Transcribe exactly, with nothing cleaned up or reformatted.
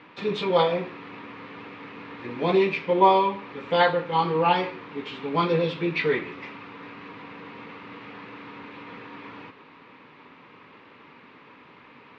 inches away, and one inch below the fabric on the right, which is the one that has been treated.